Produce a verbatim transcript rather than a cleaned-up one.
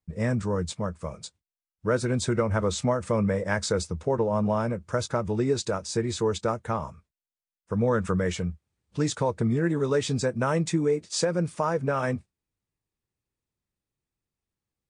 Android smartphones. Residents who don't have a smartphone may access the portal online at prescott villiers dot city source dot com. For more information, please call Community Relations at nine two eight, seven five nine,